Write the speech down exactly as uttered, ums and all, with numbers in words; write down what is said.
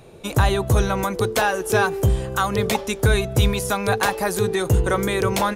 आयो खोल्न मनको तालचा आउने बित्तिकै तिमीसँग आँखा जुध्यो र मेरो मन